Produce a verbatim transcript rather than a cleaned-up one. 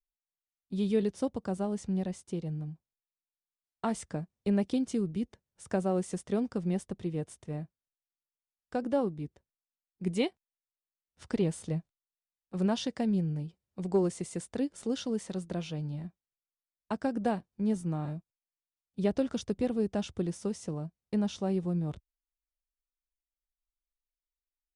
Ее лицо показалось мне растерянным. «Аська, Иннокентий убит», — сказала сестренка вместо приветствия. «Когда убит? Где?» «В кресле. В нашей каминной». В голосе сестры слышалось раздражение. «А когда, не знаю. Я только что первый этаж пылесосила и нашла его мертвым».